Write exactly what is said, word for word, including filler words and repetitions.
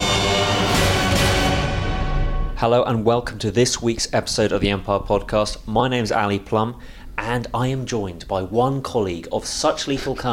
Hello and welcome to this week's episode of the Empire Podcast. My name's Ali Plum and I am joined by one colleague of such lethal